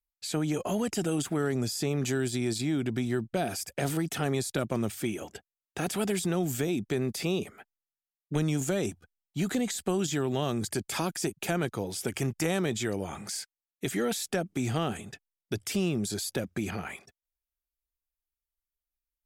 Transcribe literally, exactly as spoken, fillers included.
So you owe it to those wearing the same jersey as you to be your best every time you step on the field. That's why there's no vape in team. When you vape, you can expose your lungs to toxic chemicals that can damage your lungs. If you're a step behind, the team's a step behind.